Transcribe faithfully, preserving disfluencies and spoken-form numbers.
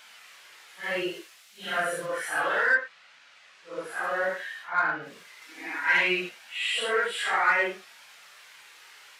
I, you know, as a bookseller, bookseller, um, I sort of tried